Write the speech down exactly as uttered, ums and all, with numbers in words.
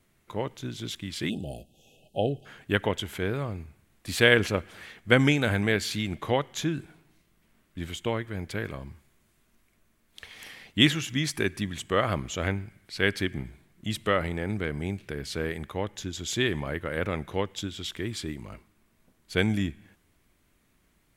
Kort tid, så skal I se mig, og jeg går til faderen. De sagde altså, hvad mener han med at sige en kort tid? Vi forstår ikke, hvad han taler om. Jesus vidste, at de ville spørge ham, så han sagde til dem, I spørger hinanden, hvad jeg mente, da jeg sagde, en kort tid, så ser I mig ikke, og er der en kort tid, så skal I se mig. Sandelig,